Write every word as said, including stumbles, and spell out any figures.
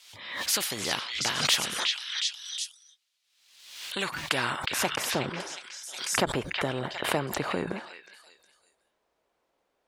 Sofia Berntsson. Lucka sexton, kapitel femtiosju.